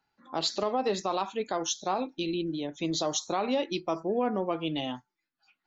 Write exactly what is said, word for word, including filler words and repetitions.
Es troba des de l'Àfrica Austral i l'Índia fins a Austràlia i Papua Nova Guinea.